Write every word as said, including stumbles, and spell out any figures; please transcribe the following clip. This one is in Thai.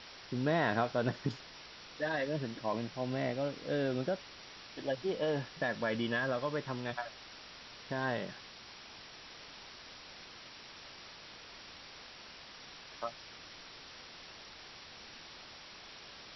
คุณแม่ครับตอนนั้นได้ก็เห็นของเป็นพ่อแม่ก็เออมันก็เป็นอะไรที่เออแปลกใหม่ดีนะเราก็ไปทำงานใช่ครับ